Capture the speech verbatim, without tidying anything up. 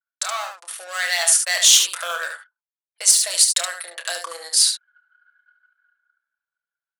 dog before I'd ask that sheep herder. His face darkened to ugliness.